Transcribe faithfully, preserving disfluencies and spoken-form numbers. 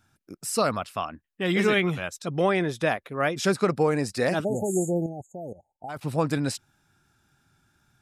So much fun. Yeah, you're Isn't doing A Boy in His Deck, right? The show's called A Boy in His Deck. Now, that's what you're doing in Australia. I performed it in Australia.